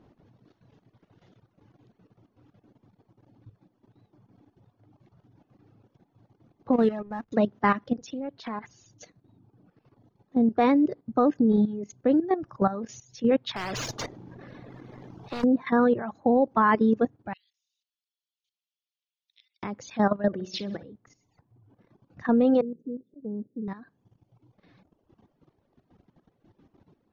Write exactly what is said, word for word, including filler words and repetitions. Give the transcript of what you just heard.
Pull your left leg back into your chest. And bend both knees, bring them close to your chest. Inhale your whole body with breath. Exhale, release your legs. Coming into Shavasana.